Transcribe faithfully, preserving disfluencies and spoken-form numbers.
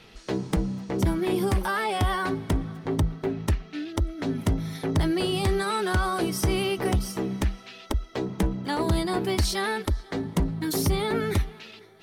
Tell me who I am. Mm-hmm. Let me in on all your secrets. No inhibition, no sin.